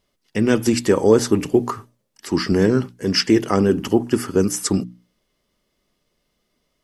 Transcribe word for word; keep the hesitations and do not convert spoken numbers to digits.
Ändert sich der äußere Druck zu schnell, entsteht eine Druckdifferenz zum